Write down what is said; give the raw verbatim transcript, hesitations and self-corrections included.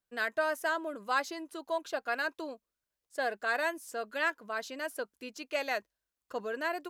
तरणाटो आसा म्हूण वाशीन चुकोवंक शकना तूं. सरकारान सगळ्यांक वाशिनां सक्तीचीं केल्यांत, खबर ना रे तुका?